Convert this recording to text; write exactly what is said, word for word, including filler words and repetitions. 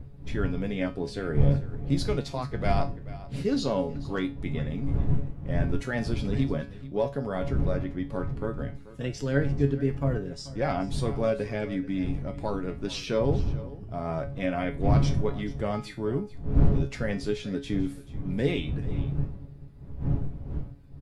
here in the Minneapolis area. He's going to talk about his own great beginning and the transition that he went. Welcome, Roger. Glad you could be part of the program. Thanks, Larry. Good to be a part of this. Yeah, I'm so glad to have you be a part of this show. Uh, and I've watched what you've gone through, the transition that you've made.